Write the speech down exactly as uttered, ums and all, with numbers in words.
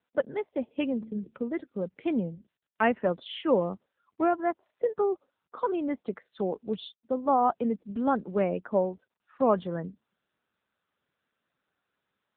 but Mister Higginson's political opinions, I felt sure, were of that simple communistic sort which the law in its blunt way calls fraudulent.